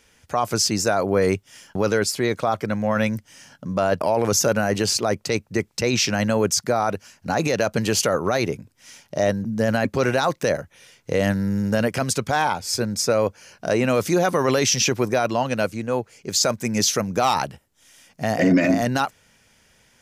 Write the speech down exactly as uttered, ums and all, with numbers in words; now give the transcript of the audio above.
prophecies that way, whether it's three o'clock in the morning, but all of a sudden I just like take dictation. I know it's God, and I get up and just start writing, and then I put it out there, and then it comes to pass. And so, uh, you know, if you have a relationship with God long enough, you know if something is from God and, Amen. and not